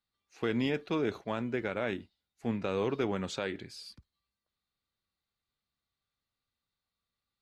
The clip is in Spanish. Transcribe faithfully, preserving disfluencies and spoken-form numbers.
Fue nieto de Juan de Garay, fundador de Buenos Aires.